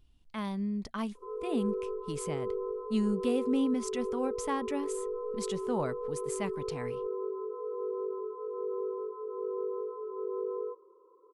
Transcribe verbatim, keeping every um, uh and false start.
And I think, he said, you gave me Mister Thorpe's address? Mister Thorpe was the secretary.